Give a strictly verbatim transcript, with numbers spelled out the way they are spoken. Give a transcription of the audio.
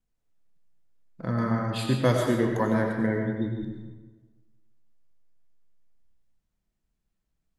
Euh, je suis pas sûr de connaître, mais oui.